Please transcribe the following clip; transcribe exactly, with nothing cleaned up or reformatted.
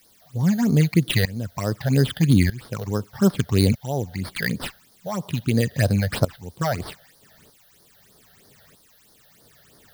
Why not make a gin that bartenders could use that would work perfectly in all of these drinks, while keeping it at an accessible price?